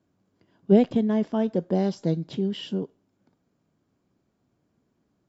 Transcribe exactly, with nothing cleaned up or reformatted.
where can I find the best Lentil Soup